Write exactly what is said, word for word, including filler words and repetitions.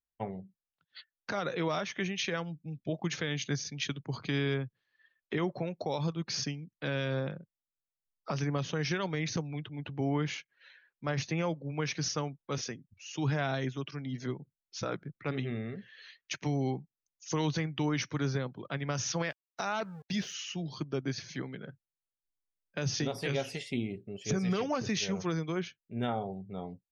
Então, Cara, eu acho que a gente é um, um pouco diferente nesse sentido, porque eu concordo que sim, é, as animações geralmente são muito, muito boas, mas tem algumas que são, assim, surreais, outro nível, sabe? Pra mim. uhum, Tipo, Frozen dois, por exemplo. A animação é absurda desse filme, né? É assim, não cheguei a é- assistir. Não cheguei a Você assistir, não pra ser assistiu sincero. Frozen dois? Não, não.